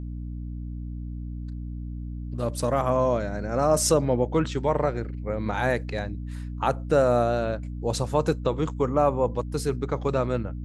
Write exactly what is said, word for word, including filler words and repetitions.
ده بصراحة اه يعني انا اصلا ما باكلش بره غير معاك يعني. حتى وصفات الطبيخ كلها ب- بتصل بيك اخدها منها.